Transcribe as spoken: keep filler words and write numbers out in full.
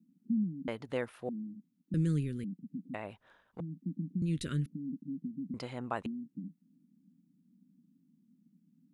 Therefore, familiarly, I continue to unfold to him by the